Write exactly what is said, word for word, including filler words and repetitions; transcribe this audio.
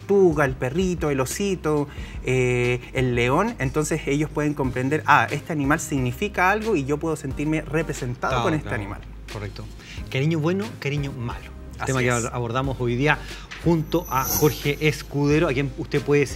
tortuga, el perrito, el osito, eh, el león, entonces ellos pueden comprender, ah, este animal significa algo y yo puedo sentirme representado claro, con este claro. animal. Correcto. Cariño bueno, cariño malo. Así tema es. Que abordamos hoy día junto a Jorge Escudero, a quien usted puede